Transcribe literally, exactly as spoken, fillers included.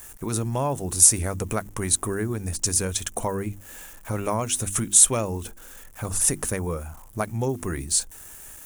It was a marvel to see how the blackberries grew in this deserted quarry, how large the fruits swelled, how thick they were, like mulberries.